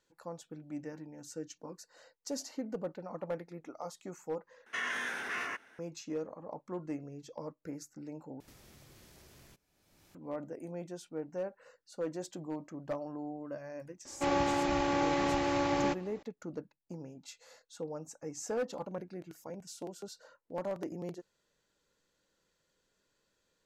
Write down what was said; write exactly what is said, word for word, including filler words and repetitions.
icons will be there in your search box. Just hit the button, automatically it will ask you for image here, or upload the image or paste the link over where the images were there. So I just go to download and I just search related to that image. So once I search, automatically it will find the sources, what are the images